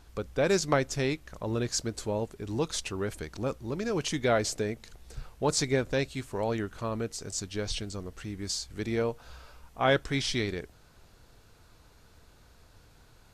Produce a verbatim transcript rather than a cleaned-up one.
But that is my take on Linux Mint twelve. It looks terrific. Let, let me know what you guys think. Once again, thank you for all your comments and suggestions on the previous video. I appreciate it.